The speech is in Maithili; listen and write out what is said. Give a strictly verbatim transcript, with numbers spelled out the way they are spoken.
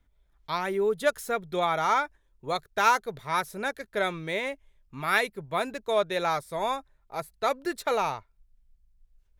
आयोजकसभ द्वारा वक्ताक भाषणक क्रममे माइक बन्द कऽ देलासँ स्तब्ध छलाह।